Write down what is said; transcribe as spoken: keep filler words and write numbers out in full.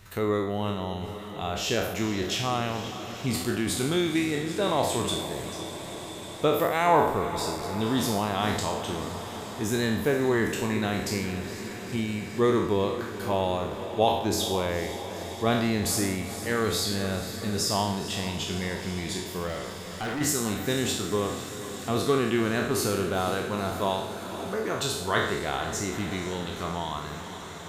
Co-wrote one on uh, Chef Julia Child. He's produced a movie and he's done all sorts of things. But for our purposes, and the reason why I talked to him, is that in February of twenty nineteen, he wrote a book called Walk This Way, Run D M C, Aerosmith, and the song that changed American music forever. I recently finished the book. I was going to do an episode about it when I thought, well, maybe I'll just write the guy and see if he'd be willing to come on.